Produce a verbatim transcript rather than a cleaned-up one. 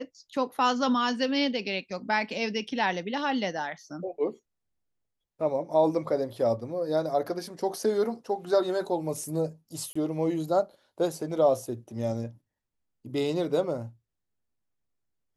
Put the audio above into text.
Çok fazla malzemeye de gerek yok. Belki evdekilerle bile halledersin. Olur. Tamam, aldım kalem kağıdımı. Yani arkadaşımı çok seviyorum. Çok güzel yemek olmasını istiyorum. O yüzden de seni rahatsız ettim yani. Beğenir değil mi?